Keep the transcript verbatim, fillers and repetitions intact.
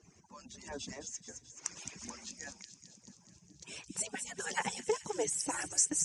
Bom dia, Jéssica. Bom dia. Desembargadora, para começar, você